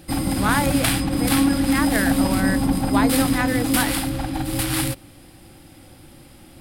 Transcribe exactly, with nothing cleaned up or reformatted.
why they don't really matter or why they don't matter as much.